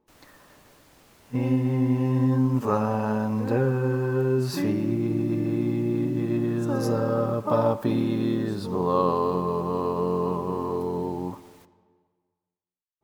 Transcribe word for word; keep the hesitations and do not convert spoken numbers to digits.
In Flanders fields the poppies blow.